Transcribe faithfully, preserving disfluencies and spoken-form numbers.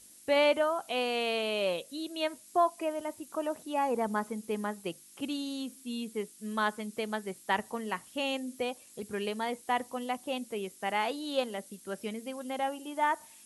Pero, eh, y mi enfoque de la psicología era más en temas de crisis, es más en temas de estar con la gente, el problema de estar con la gente y estar ahí en las situaciones de vulnerabilidad